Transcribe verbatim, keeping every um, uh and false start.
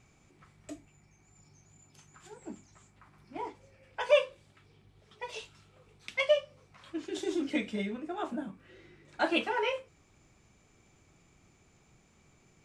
Oh. Yeah. Okay. Okay. Okay. Okay, you want to come off now? Okay, come on in.